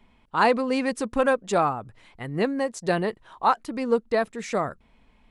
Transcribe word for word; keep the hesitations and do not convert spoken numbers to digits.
I believe it's a put-up job, and them that's done it ought to be looked after sharp.